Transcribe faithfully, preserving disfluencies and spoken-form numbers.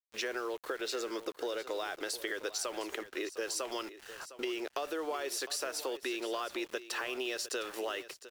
general criticism of the political atmosphere that someone can be, that someone being otherwise successful being lobbied the tiniest of like